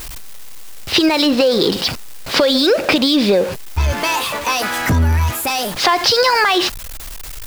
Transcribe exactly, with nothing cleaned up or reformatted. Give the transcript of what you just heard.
Finalizei ele. Foi incrível. Só tinham mais